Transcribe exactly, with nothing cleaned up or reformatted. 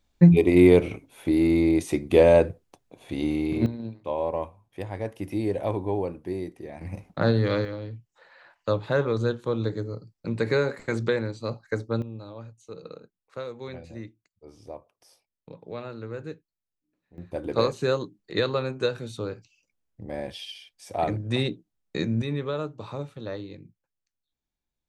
سرير، في سجاد، في مم. طارة، في حاجات كتير أوي جوه البيت يعني. ايوه ايوه ايوه. طب حلو زي الفل كده. انت كده كسبان صح؟ كسبان واحد ص... فرق بوينت آه، ليك. بالظبط. و... وانا اللي بادئ. انت اللي بادئ. خلاص يلا يلا ندي اخر سؤال. ماشي، اسألني. ادي اديني بلد بحرف العين.